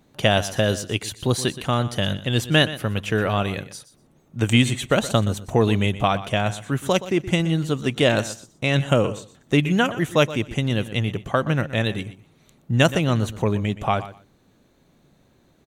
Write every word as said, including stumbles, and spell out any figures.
podcast has explicit content and is meant for mature audience. The views expressed on this poorly made podcast reflect the opinions of the guest and host. They do not reflect the opinion of any department or entity. Nothing on this poorly made podcast